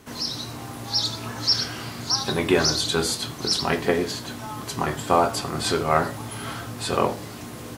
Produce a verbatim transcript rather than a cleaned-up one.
And again, it's just, it's my taste, it's my thoughts on the cigar. So